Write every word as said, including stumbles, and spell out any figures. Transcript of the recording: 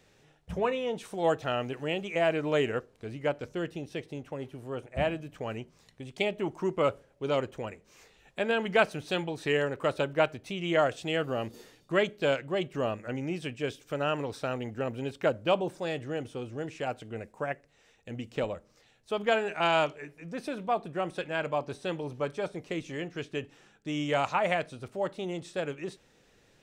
twenty inch floor tom that Randy added later, because he got the thirteen, sixteen, twenty-two first and added the twenty, because you can't do a Krupa without a twenty. And then we got some cymbals here, and of course I've got the T D R snare drum. Great, uh, great drum. I mean, these are just phenomenal sounding drums, and it's got double flange rims, so those rim shots are going to crack and be killer. So I've got, an, uh, this is about the drum set, not about the cymbals, but just in case you're interested, the uh, hi-hats is a fourteen inch set of is